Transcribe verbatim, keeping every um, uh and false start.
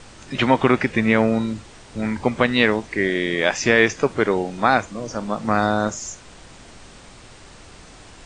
yo me acuerdo que tenía un, un compañero que hacía esto, pero más, ¿no? O sea, más...